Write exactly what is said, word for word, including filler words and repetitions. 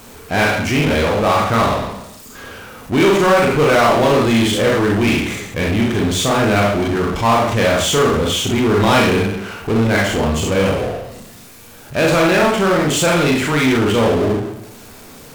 at gmail dot com. We'll try to put out one of these every week, and you can sign up with your podcast service to be reminded when the next one's available. As I now turn seventy-three years old,